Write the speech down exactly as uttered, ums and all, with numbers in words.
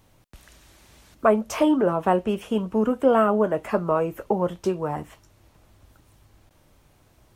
Mae'n teimlo fel bydd hi'n bwrw glaw yn y cymoedd o'r diwedd.